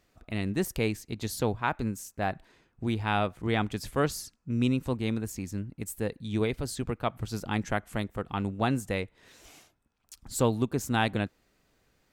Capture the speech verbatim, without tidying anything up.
And in this case, it just so happens that we have Real Madrid's first meaningful game of the season. It's the UEFA Super Cup versus Eintracht Frankfurt on Wednesday. So Lucas and I are going to